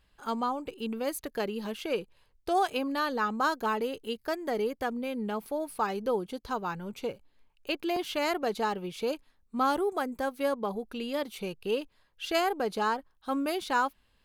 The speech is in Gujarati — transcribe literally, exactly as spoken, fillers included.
અમાઉન્ટ ઇન્વૅસ્ટ કરી હશે તો એમના લાંબા ગાળે એકંદરે તમને નફો ફાયદો જ થવાનો છે. એટલે શૅરબજાર વિશે મારું મંતવ્ય બહુ ક્લિયર છે કે શૅરબજાર હંમેશાં